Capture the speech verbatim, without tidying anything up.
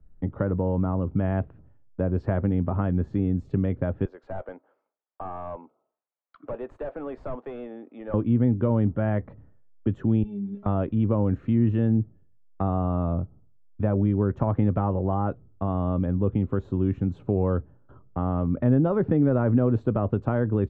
incredible amount of math that is happening behind the scenes to make that physics happen. Um, but it's definitely something, you know, even going back between uh, Evo and Fusion, uh, that we were talking about a lot um, and looking for solutions for. Um, and another thing that I've noticed about the tire glitch